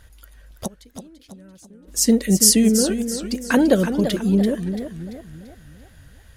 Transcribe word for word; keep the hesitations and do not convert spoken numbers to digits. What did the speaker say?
Proteinkinasen sind Enzyme, die andere Proteine